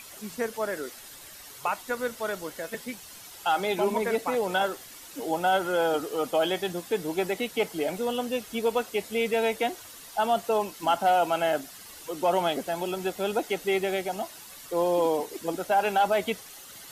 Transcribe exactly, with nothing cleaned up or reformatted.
কিসের পরে রয়েছে? বাথটবের পরে বসে আছে। ঠিক আমি রুমে গেছি, ওনার ওনার টয়লেটে ঢুকতে ঢুকে দেখি কেটলি। আমি বললাম যে কি বাবা কেটলি এই জায়গায় কেন? আমার তো মাথা মানে গরম হয়ে গেছে। আমি বললাম যে সোহেল ভাই কেটলি এই জায়গায় কেন? তো বলতেছে আরে না ভাই কি